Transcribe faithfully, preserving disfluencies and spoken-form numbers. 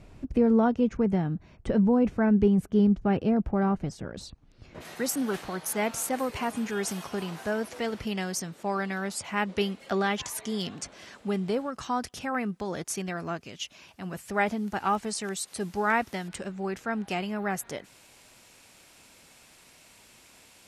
their luggage with them to avoid from being schemed by airport officers. Recent reports said several passengers, including both Filipinos and foreigners, had been alleged schemed when they were caught carrying bullets in their luggage and were threatened by officers to bribe them to avoid from getting arrested.